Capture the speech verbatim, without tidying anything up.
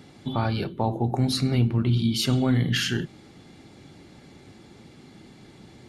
说法也包括公司内部利益相关人士。